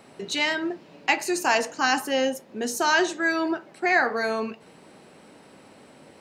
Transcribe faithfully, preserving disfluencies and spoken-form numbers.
the gym, exercise classes, massage room, prayer room,